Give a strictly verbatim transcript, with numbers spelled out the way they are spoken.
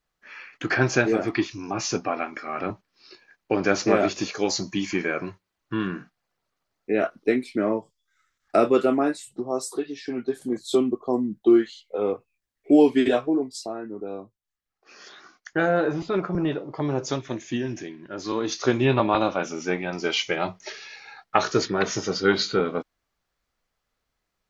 Du kannst ja einfach Ja. wirklich Masse ballern gerade und erstmal Ja, richtig groß und beefy werden. Hm. ja, denke ich mir auch. Aber da meinst du, du hast richtig schöne Definitionen bekommen durch äh, hohe Wiederholungszahlen oder? Äh, es ist so eine Kombini- Kombination von vielen Dingen. Also ich trainiere normalerweise sehr gern sehr schwer. Acht ist meistens das Höchste,